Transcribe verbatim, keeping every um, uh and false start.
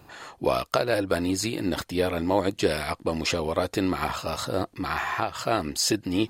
وقال البانيزي إن اختيار الموعد جاء عقب مشاورات مع مع حاخام سيدني